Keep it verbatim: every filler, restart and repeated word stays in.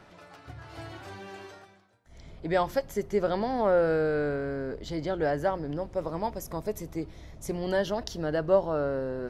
Et bien en fait c'était vraiment, euh, j'allais dire le hasard, mais non pas vraiment, parce qu'en fait c'était, c'est mon agent qui m'a d'abord euh,